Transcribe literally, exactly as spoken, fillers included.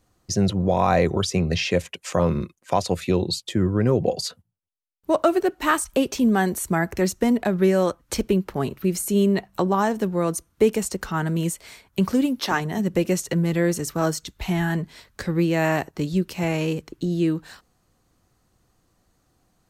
reasons why we're seeing the shift from fossil fuels to renewables? Well, over the past eighteen months, Mark, there's been a real tipping point. We've seen a lot of the world's biggest economies, including China, the biggest emitters, as well as Japan, Korea, the U K, the E U,